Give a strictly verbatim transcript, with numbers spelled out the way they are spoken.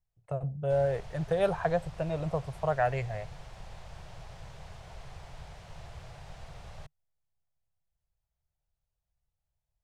طب آه، انت ايه الحاجات التانية اللي انت بتتفرج عليها يعني؟